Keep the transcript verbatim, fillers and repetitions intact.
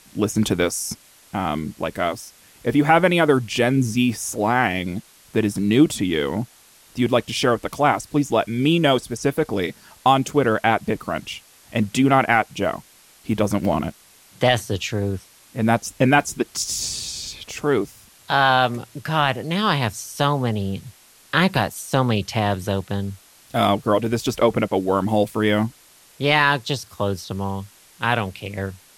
listen to this um, like us. If you have any other Gen Z slang that is new to you that you'd like to share with the class, please let me know specifically on Twitter at BitCrunch. And do not at Joe. He doesn't want it. That's the truth. And that's and that's the t- truth. Um, God, now I have so many. I got so many tabs open. Oh, girl, did this just open up a wormhole for you? Yeah, I just closed them all. I don't care.